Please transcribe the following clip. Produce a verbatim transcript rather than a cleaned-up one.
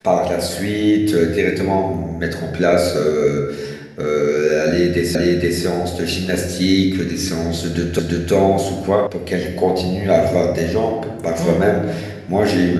Par la suite, euh, directement mettre en place euh, euh, aller des, aller des séances de gymnastique, des séances de, de danse ou quoi, pour qu'elle continue à avoir des jambes. Parfois même, moi j'ai